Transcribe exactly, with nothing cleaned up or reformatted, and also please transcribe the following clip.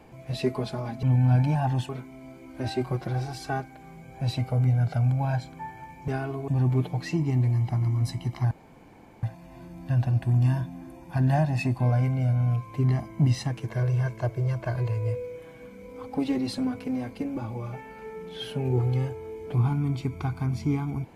resiko salah jalan. Belum lagi harus resiko tersesat, resiko binatang buas, jalur berebut oksigen dengan tanaman sekitar. Dan tentunya ada resiko lain yang tidak bisa kita lihat tapi nyata adanya. Aku jadi semakin yakin bahwa sesungguhnya Tuhan menciptakan siang